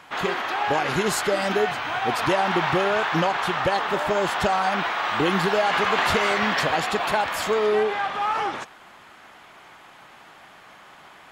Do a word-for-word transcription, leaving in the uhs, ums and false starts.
Kick by his standards. It's down to Burt, knocks it back the first time, brings it out to the ten, tries to cut through.